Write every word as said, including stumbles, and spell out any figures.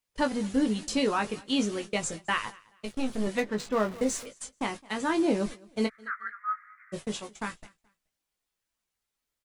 Coveted booty, too, I could easily guess at that. It came from the vicar's store of biscuits, kept, as I knew, in official traffic.